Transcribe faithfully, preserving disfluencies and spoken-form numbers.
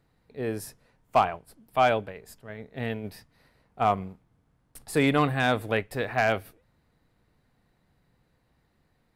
is files, file-based, right? And um, so you don't have like to have